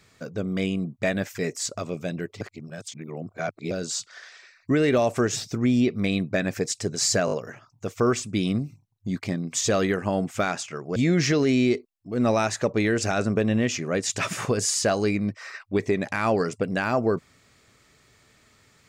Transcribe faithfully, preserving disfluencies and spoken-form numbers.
the main benefits of a vendor ticket, because really it offers three main benefits to the seller. The first being you can sell your home faster. Usually in the last couple of years hasn't been an issue, right? Stuff was selling within hours, but now we're